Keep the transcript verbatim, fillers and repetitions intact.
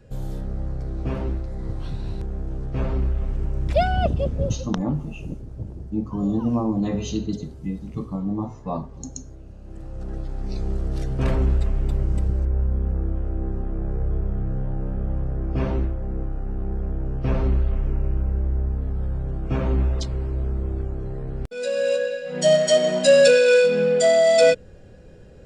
Instrumentos, incluindo uma mulher vestida de preto tocando uma flauta.